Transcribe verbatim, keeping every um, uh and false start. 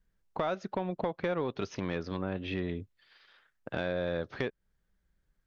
quase como qualquer outro, assim mesmo, né? De, é, porque